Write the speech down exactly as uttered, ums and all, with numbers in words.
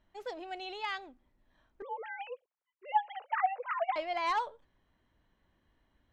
หนังสือพิมพ์วันนี้หรือยังไปไปแล้ว